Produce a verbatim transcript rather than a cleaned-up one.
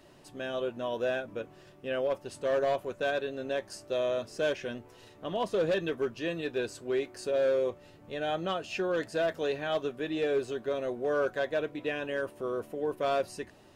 it's mounted and all that, but you know, we'll have to start off with that in the next uh, session. I'm also heading to Virginia this week, so you know, I'm not sure exactly how the videos are going to work. I got to be down there for four, five, six